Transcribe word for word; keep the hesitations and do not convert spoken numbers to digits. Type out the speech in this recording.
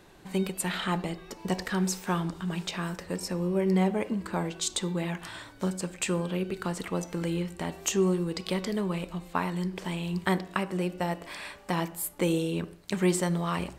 I think it's a habit that comes from my childhood. So we were never encouraged to wear lots of jewelry because it was believed that jewelry would get in the way of violin playing, and I believe that that's the reason why